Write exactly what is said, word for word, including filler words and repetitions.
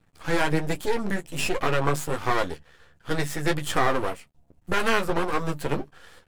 hayalimdeki en büyük işi araması hali. Hani size bir çağrı var. Ben her zaman anlatırım.